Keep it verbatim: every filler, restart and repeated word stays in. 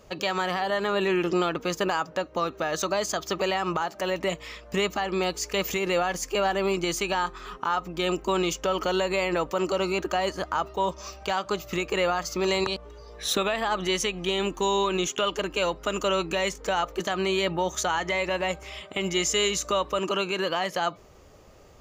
कि हमारे हर आने वाली वीडियो की नोटिफिकेशन आप तक पहुंच पाए। सो गाइस सबसे पहले हम बात कर लेते हैं फ्री फायर मैक्स के फ्री रिवार्ड्स के बारे में। जैसे कि आप गेम को इंस्टॉल कर लोगे एंड ओपन करोगे तो गाइस आपको क्या कुछ फ्री के रिवार्ड्स मिलेंगे। सो गाइस आप जैसे गेम को इंस्टॉल करके ओपन करोगे गाइस तो आपके सामने ये बॉक्स आ जाएगा गाइस। एंड जैसे इसको ओपन करोगे तो गाइस आप